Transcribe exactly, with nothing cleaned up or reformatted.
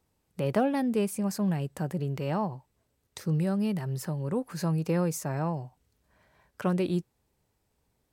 네덜란드의 싱어송라이터들인데요. 두 명의 남성으로 구성이 되어 있어요. 그런데 이